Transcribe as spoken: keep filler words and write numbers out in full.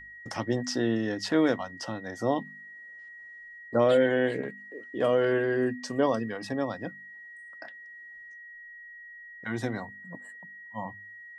다빈치의 최후의 만찬에서 열 열두 명 아니면 열세 명 아니야? 열세 명. 어.